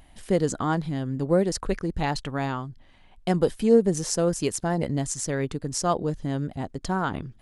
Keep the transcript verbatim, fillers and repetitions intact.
fit is on him, the word is quickly passed around, and but few of his associates find it necessary to consult with him at the time.